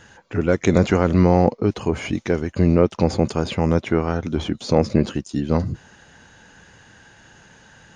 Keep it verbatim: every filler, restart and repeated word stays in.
Le lac est naturellement eutrophique avec une haute concentration naturelle de substances nutritives.